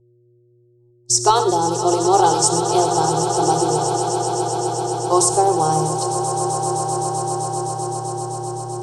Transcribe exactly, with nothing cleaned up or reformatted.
Skandaali oli moralismin eltaannuttava hylä. Oscar Wilde.